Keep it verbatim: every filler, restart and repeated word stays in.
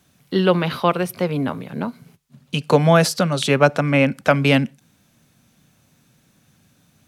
lo mejor de este binomio, ¿no? Y cómo esto nos lleva también, también